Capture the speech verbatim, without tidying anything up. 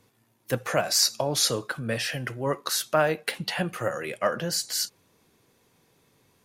The press also commissioned works by contemporary artists.